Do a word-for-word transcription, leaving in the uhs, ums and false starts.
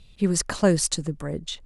He was close to the bridge.